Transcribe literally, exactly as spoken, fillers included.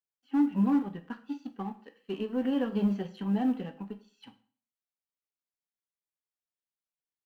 du nombre de participantes fait évoluer l'organisation même de la compétition.